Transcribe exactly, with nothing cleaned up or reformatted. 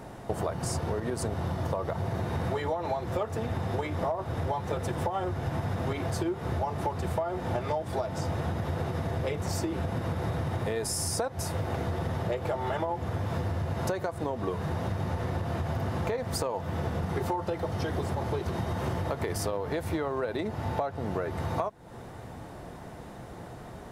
Flex. We're using Clogger. We one one thirty, we are one thirty-five, we two one forty-five, and no flex. A T C is set. A C A M memo. Takeoff no blue. Okay, so before takeoff check was completed. Okay, so if you're ready, parking brake up.